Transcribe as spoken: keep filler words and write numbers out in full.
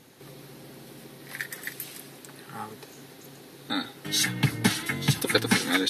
عودة. آه. تفل تفل معلش.